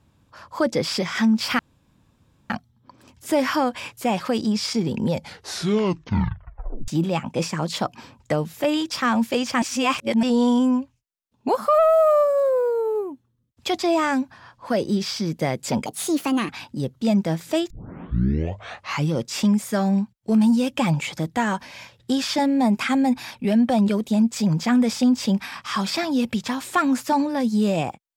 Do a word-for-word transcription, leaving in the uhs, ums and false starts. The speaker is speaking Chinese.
或者是哼唱，最后在会议室里面，及两个小丑都非常非常喜爱的您，呜呼！就这样，会议室的整个气氛啊，也变得非还有轻松。我们也感觉得到，医生们他们原本有点紧张的心情，好像也比较放松了耶。